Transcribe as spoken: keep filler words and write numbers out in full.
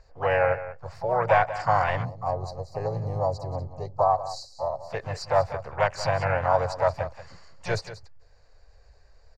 where before that time, I was fairly new. I was doing big box uh, fitness stuff at the rec center and all this stuff, and just